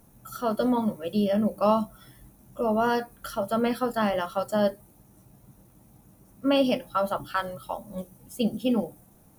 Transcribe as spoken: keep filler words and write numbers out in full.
เขาจะมองหนูไม่ดี แล้วหนูก็กลัวว่าเขาจะไม่เข้าใจ แล้วเขาจะไม่เห็นความสำคัญของสิ่งที่หนู